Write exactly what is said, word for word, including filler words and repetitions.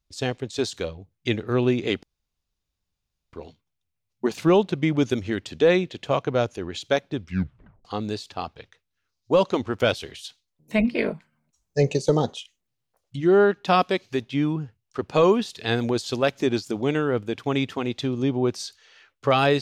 San Francisco in early April. We're thrilled to be with them here today to talk about their respective views on this topic. Welcome, professors. Thank you. Thank you so much. Your topic that you proposed and was selected as the winner of the twenty twenty-two Leibowitz Prize